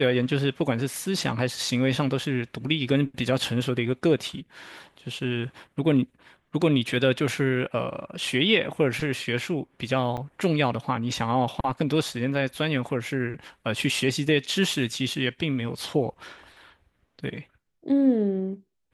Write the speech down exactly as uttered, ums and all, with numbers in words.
对而言，就是不管是思想还是行为上，都是独立跟比较成熟的一个个体。就是如果你如果你觉得就是呃学业或者是学术比较重要的话，你想要花更多时间在钻研或者是呃去学习这些知识，其实也并没有错。对。嗯。